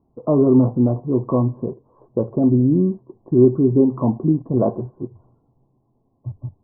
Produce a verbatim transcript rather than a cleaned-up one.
other mathematical concepts that can be used to represent complete lattices.